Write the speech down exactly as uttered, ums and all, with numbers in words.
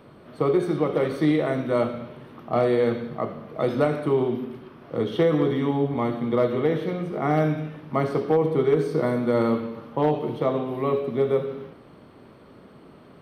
So this is what I see, and uh, I, uh, I'd like to uh, share with you my congratulations and my support to this, and uh, hope, inshallah, we will work together